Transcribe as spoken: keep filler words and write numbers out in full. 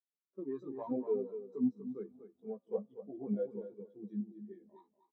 特别是房屋的增值税，怎么转一部分来做这个租金补贴啊？